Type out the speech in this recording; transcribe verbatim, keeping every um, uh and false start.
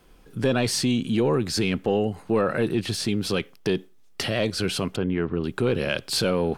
Then I see your example where it just seems like that tags are something you're really good at. So